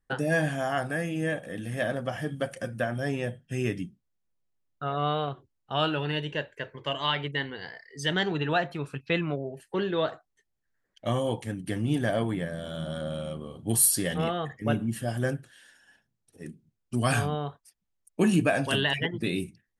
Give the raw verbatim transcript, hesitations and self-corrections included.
قداها عينيا، اللي هي انا بحبك قد عينيا، هي دي. اه اه، الاغنيه دي كانت كانت مطرقعه جدا زمان ودلوقتي وفي الفيلم وفي كل وقت. اه كانت جميلة قوي يا بص، يعني اه الأغاني ولا. دي فعلا وهم. اه قول لي بقى انت ولا اغاني. بتحب ايه؟